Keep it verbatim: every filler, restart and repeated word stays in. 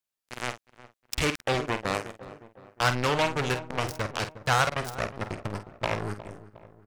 take over my life. I'm no longer living for myself. I die to myself and I become a follower of you.